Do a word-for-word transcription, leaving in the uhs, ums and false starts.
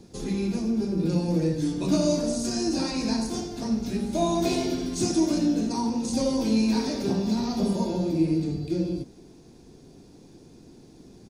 Freedom and glory, but horses, aye, that's the country for me. So to win the long story, I come now before you to give.